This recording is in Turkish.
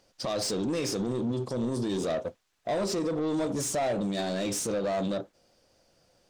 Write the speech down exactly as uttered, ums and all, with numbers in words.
tartışabilir. Neyse bu, bu konumuz değil zaten. Ama şeyde bulunmak isterdim yani ekstradan da.